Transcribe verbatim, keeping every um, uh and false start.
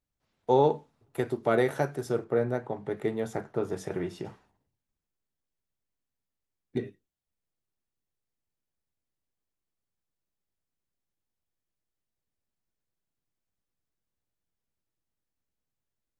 o que tu pareja te sorprenda con pequeños actos de servicio? Sí.